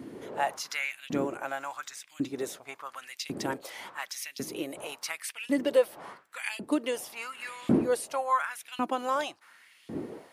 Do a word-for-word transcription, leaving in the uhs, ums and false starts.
uh, today, and I don't, and I know how disappointing it is for people when they take time uh, to send us in a text. But a little bit of uh, good news for you: your your store has gone up online.